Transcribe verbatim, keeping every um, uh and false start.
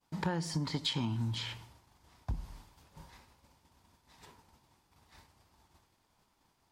person to change.